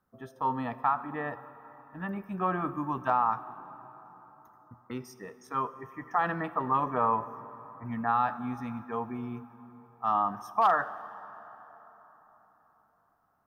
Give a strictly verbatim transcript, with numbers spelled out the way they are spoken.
just told me I copied it. And then you can go to a Google Doc and paste it. So if you're trying to make a logo and you're not using Adobe um, Spark,